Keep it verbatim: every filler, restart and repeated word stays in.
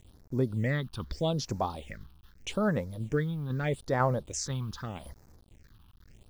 Ligmagta plunged by him, turning and bringing the knife down at the same time.